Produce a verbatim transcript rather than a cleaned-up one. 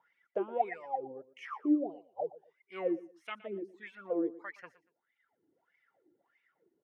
Bio tool is something that Susan Lori Parks has